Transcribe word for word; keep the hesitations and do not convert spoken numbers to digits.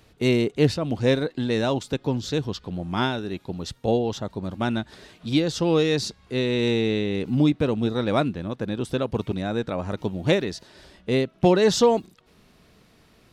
eh, esa mujer le da a usted consejos como madre, como esposa, como hermana, y eso es eh, muy, pero muy relevante, ¿no? Tener usted la oportunidad de trabajar con mujeres. Eh, por eso,